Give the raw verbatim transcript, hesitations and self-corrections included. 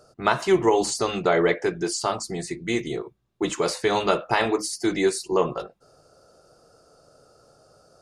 Matthew Rolston directed the song's music video, which was filmed at Pinewood Studios, London.